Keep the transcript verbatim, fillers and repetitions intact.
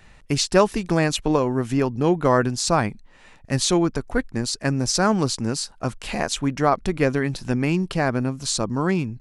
A stealthy glance below revealed no guard in sight, and so with the quickness and the soundlessness of cats we dropped together into the main cabin of the submarine.